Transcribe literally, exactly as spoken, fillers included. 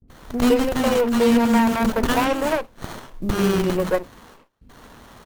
Yo creo que no encontraba el lugar y lo perdí.